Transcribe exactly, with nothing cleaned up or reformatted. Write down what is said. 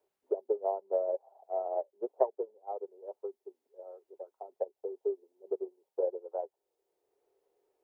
jumping on the, uh, just helping out in the effort to, uh, with our contact tracers and limiting the spread of the vaccine.